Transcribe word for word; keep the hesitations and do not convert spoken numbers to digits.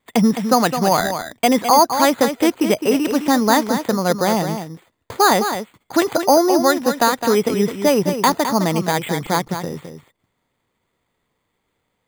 and so much more. And it's all priced at fifty to eighty percent less than similar brands. Plus, Quince only works with factories that use safe and ethical manufacturing practices.